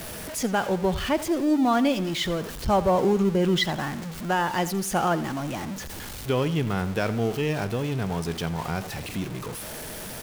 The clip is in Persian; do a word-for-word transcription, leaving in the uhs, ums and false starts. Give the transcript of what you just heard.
و ابهت او مانع میشد تا با او روبرو شوند و از او سؤال نمایند. دایی من در موقع ادای نماز جماعت تکبیر میگفت.